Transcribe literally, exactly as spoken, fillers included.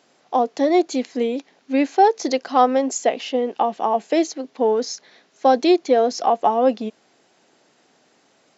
Alternatively, refer to the comments section of our Facebook post for details of our giveaway.